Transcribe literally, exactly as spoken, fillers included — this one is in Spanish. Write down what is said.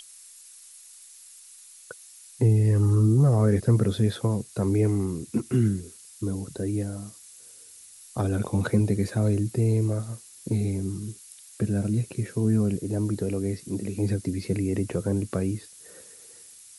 Eh, no, a ver, está en proceso. También me gustaría hablar con gente que sabe el tema. em, pero la realidad es que yo veo el, el ámbito de lo que es inteligencia artificial y derecho acá en el país.